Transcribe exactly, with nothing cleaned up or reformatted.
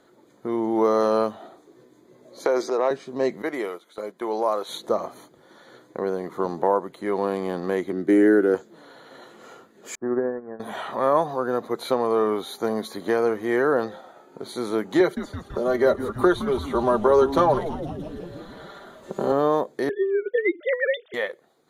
who uh, says that I should make videos because I do a lot of stuff. Everything from barbecuing and making beer to shooting. And, well, we're going to put some of those things together here. And this is a gift that I got for Christmas from my brother Tony. Well, it